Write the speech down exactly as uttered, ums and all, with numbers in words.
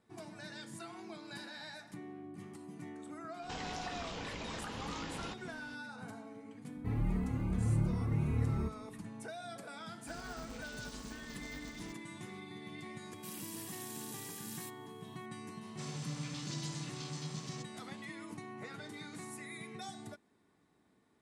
Won't let that song, won't let that. Cause we're all in this parts of life. The story of turn, turn the street. Haven't you, haven't you seen the